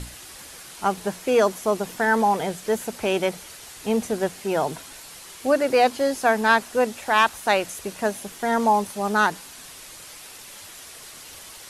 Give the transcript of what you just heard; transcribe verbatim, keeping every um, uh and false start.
of the field so the pheromone is dissipated into the field. Wooded edges are not good trap sites because the pheromones will not